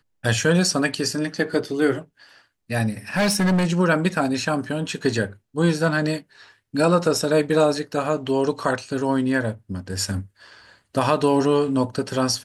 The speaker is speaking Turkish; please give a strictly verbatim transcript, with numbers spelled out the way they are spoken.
Ya şöyle sana kesinlikle katılıyorum. Yani her sene mecburen bir tane şampiyon çıkacak. Bu yüzden hani Galatasaray birazcık daha doğru kartları oynayarak mı desem, daha doğru nokta transfer